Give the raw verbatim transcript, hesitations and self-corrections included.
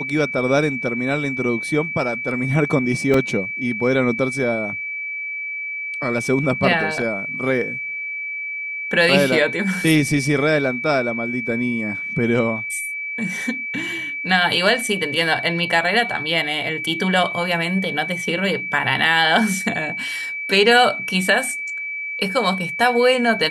que iba a tardar en terminar la introducción para terminar con dieciocho y poder anotarse a, a la segunda parte. Era o sea, re... prodigio, re tipo. Sí, sí, sí, re adelantada la maldita niña, pero... No, igual sí, te entiendo. En mi carrera también, ¿eh? El título obviamente no te sirve para nada, o sea, pero quizás es como que está bueno tener